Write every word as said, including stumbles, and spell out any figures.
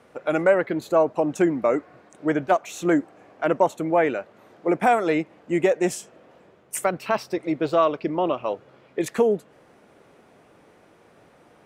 an American-style pontoon boat with a Dutch sloop and a Boston whaler. Well, apparently you get this fantastically bizarre-looking monohull. It's called